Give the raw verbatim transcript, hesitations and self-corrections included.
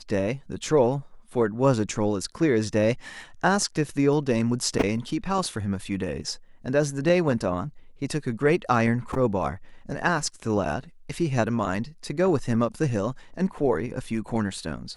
day, the troll, for it was a troll as clear as day, asked if the old dame would stay and keep house for him a few days, and as the day went on, he took a great iron crowbar, and asked the lad if he had a mind to go with him up the hill and quarry a few cornerstones.